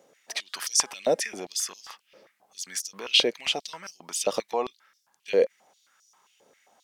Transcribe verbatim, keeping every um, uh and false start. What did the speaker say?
כאילו תופס את הנאצי הזה בסוף, אז מסתבר שכמו שאתה אומר, הוא בסך הכל, תראה,